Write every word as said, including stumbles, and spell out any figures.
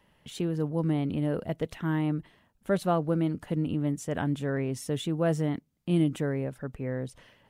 she was a woman, you know, at the time, first of all, women couldn't even sit on juries. So she wasn't in a jury of her peers.